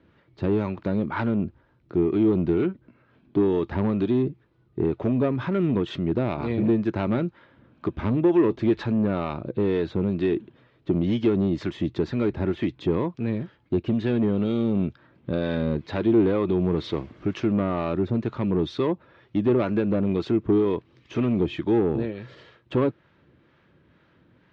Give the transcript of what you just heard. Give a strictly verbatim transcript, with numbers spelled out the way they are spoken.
자유한국당의 많은 그 의원들 또 당원들이 예, 공감하는 것입니다. 네. 근데 이제 다만 그 방법을 어떻게 찾냐에서는 이제 좀 이견이 있을 수 있죠. 생각이 다를 수 있죠. 네. 예, 김세현 의원은 에, 자리를 내어놓음으로써 불출마를 선택함으로써 이대로 안 된다는 것을 보여주는 것이고 네. 저